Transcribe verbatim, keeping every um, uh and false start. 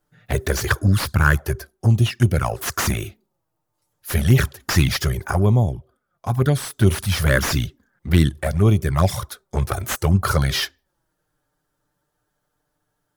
hat er sich ausbreitet und ist überall zu sehen. Vielleicht siehst du ihn auch einmal, aber das dürfte schwer sein, weil er nur in der Nacht und wenn es dunkel ist,